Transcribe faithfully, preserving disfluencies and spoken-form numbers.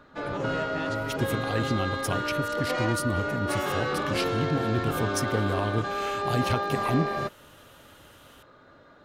Stefan Eich in einer Zeitschrift gestoßen, hat ihm sofort geschrieben, Ende der vierziger Jahre. Eich hat geantwortet.